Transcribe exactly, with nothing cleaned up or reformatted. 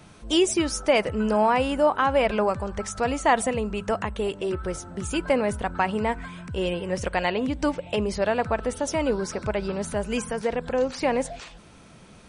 Y si usted no ha ido a verlo o a contextualizarse, le invito a que eh, pues visite nuestra página, eh, nuestro canal en YouTube, Emisora La Cuarta Estación, y busque por allí nuestras listas de reproducciones.